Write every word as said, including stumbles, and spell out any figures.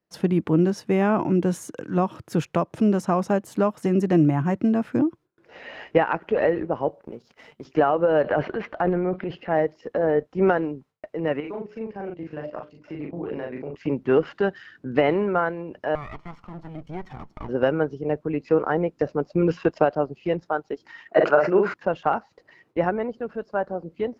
für die Bundeswehr, um das Loch zu stopfen, das Haushaltsloch? Sehen Sie denn Mehrheiten dafür? Ja, aktuell überhaupt nicht. Ich glaube, das ist eine Möglichkeit, die man in Erwägung ziehen kann und die vielleicht auch die C D U in Erwägung ziehen dürfte, wenn man äh, etwas konsolidiert hat. Also wenn man sich in der Koalition einigt, dass man zumindest für zweitausendvierundzwanzig etwas Luft verschafft. Wir haben ja nicht nur für zweitausendvierundzwanzig